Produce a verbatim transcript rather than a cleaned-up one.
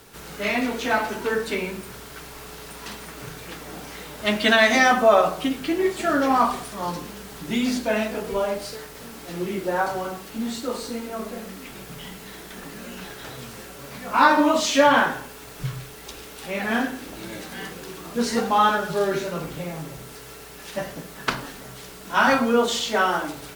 Daniel chapter thirteen. And can I have, uh, can, can you turn off um, these bank of lights and leave that one? Can you still see me okay? I will shine. Amen? This is a modern version of a candle. I will shine.